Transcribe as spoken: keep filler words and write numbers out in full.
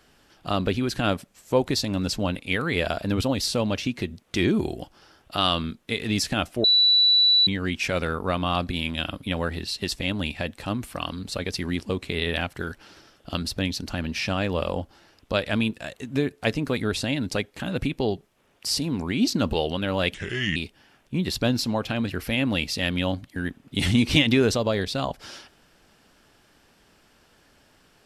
Um, but he was kind of focusing on this one area, and there was only so much he could do. Um, it, these kind of four near each other, Ramah being, uh, you know, where his, his family had come from. So I guess he relocated after um, spending some time in Shiloh. But, I mean, there, I think like you were saying, it's like kind of the people seem reasonable when they're like, hey, you need to spend some more time with your family, Samuel. You're, you can't do this all by yourself.